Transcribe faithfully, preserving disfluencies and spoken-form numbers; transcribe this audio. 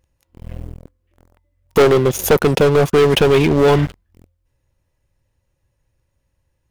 Burning the fucking tongue off me every time I eat one.